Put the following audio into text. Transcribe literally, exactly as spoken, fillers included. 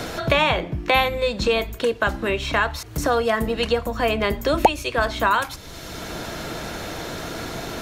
ten. ten legit K-pop merch shops. So, yan, bibigyan ko kayo ng two physical shops.